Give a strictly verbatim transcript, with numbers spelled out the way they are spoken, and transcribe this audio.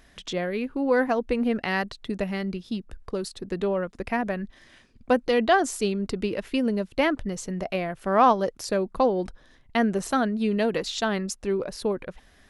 Jerry, who were helping him add to the handy heap close to the door of the cabin. But there does seem to be a feeling of dampness in the air, for all it's so cold, and the sun, you notice, shines through a sort of